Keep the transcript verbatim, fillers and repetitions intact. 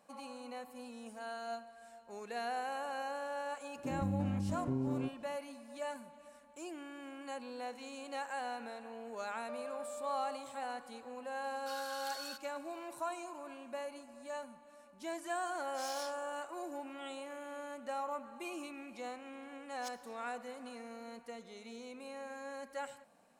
خالدين فيها أولئك هم شر البرية إن الذين آمنوا وعملوا الصالحات أولئك هم خير البرية جزاؤهم عند ربهم جنات عدن تجري من تحت